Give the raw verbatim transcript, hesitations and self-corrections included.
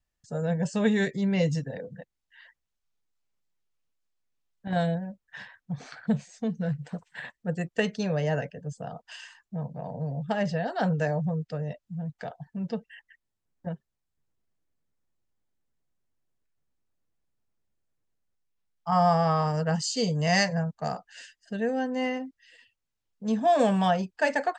そう、なんかそういうイメージだよね。うん。そうなんだ。まあ、絶対金は嫌だけどさ。なんか、もう歯医者嫌なんだよ、本当に。なんか、本当、うんああ、らしいね。なんか、それはね、日本はまあ一回高く